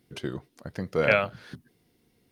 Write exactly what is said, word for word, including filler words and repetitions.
too. I think that yeah.